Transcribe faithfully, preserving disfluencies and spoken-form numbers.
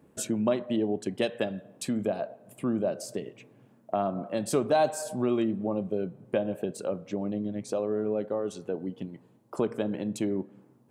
who might be able to get them to that, through that stage. Um, and so that's really one of the benefits of joining an accelerator like ours, is that we can click them into